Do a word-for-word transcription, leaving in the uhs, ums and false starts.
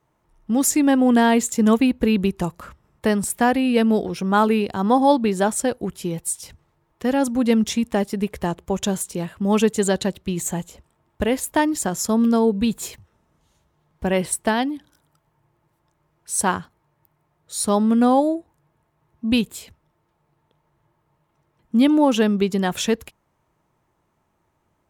Musíme mu nájsť nový príbytok. Ten starý je mu už malý a mohol by zase utiecť. Teraz budem čítať diktát po častiach. Môžete začať písať. Prestaň sa so mnou byť. Prestaň sa so mnou byť. Nemôžem byť na všetky